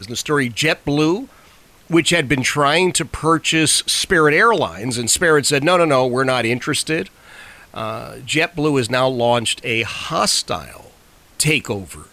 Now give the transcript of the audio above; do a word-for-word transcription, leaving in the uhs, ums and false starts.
the story, JetBlue, which had been trying to purchase Spirit Airlines, and Spirit said, no, no, no, we're not interested. Uh, JetBlue has now launched a hostile takeover